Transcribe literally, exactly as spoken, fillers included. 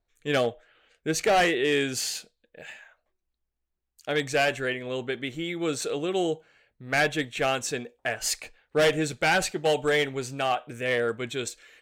you know, this guy is, I'm exaggerating a little bit, but he was a little Magic Johnson-esque, right? His basketball brain was not there, but just